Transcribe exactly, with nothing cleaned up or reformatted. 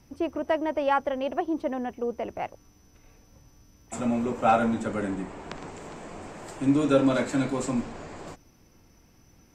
కృతజ్ఞత యాత్ర నిర్వహించనున్నట్లు తెలిపారు. ఆశ్రమంలో ప్రారంభించబడింది. హిందూ ధర్మ రక్షణ కోసం